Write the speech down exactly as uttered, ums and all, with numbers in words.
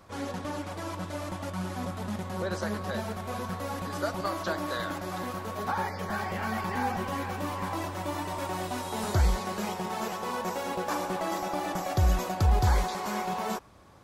Wait a second, Ted. Is that not Jack there? Hey, hey, hey,